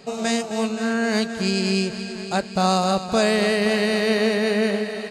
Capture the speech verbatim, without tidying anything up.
मैं उनकी अता पर